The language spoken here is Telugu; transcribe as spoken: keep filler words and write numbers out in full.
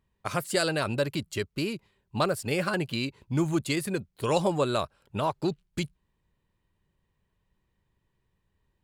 రహస్యాలని అందరికీ చెప్పి, మన స్నేహానికి నువ్వు చేసిన ద్రోహం వల్ల నాకు పి.